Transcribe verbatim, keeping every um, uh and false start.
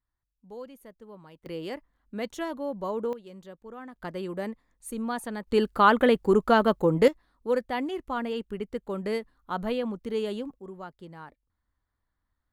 போதிசத்துவ மைத்ரேயர் மெட்ராகோ பௌடோ என்ற புராணக் கதையுடன் சிம்மாசனத்தில் கால்களைக் குறுக்காகக் கொண்டு ஒரு தண்ணீர் பானையைப் பிடித்துக்கொண்டு அபய முத்திரையையும் உருவாக்கினார்.